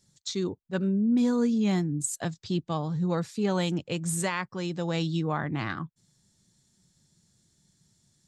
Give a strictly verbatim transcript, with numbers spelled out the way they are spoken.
to the millions of people who are feeling exactly the way you are now.